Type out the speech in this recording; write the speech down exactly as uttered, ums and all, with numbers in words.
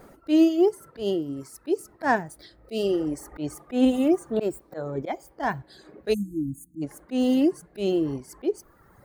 Pis, pis, pispas. Pis, pis, pis. Listo, ya está. Pis, pis, pis, pis, pis.